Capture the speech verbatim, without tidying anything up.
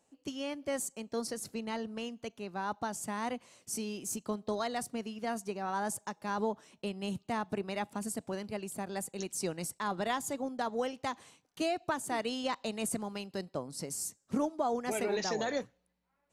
entiendes entonces finalmente qué va a pasar? Si, si con todas las medidas llevadas a cabo en esta primera fase se pueden realizar las elecciones, ¿habrá segunda vuelta? ¿Qué pasaría en ese momento entonces? Rumbo a una bueno, segunda el escenario, vuelta.